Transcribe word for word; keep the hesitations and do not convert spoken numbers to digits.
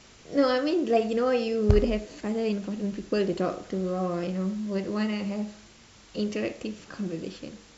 no I mean like you know you would have other important people to talk to or you know would wanna have interactive conversation